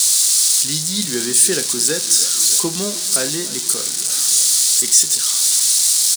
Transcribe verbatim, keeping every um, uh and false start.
Lydie lui avait fait la causette, comment allait l'école, et cetera.